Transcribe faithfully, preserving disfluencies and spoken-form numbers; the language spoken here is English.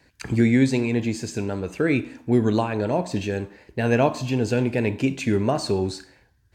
you're using energy system number three, we're relying on oxygen. Now that oxygen is only going to get to your muscles